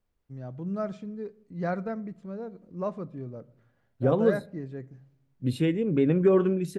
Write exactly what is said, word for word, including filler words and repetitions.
Ya bunlar şimdi yerden bitmeler laf atıyorlar. Ya Yalnız dayak yiyecek. bir şey diyeyim mi? Benim gördüğüm lise